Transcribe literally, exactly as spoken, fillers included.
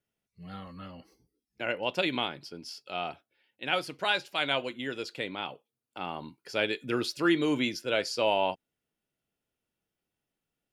No, no. All right. Well, I'll tell you mine since, uh, and I was surprised to find out what year this came out. Um, cause I did, there was three movies that I saw